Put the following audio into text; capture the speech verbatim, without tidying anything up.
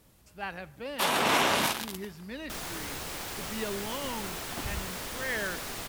that have been to his ministry to be alone and in prayer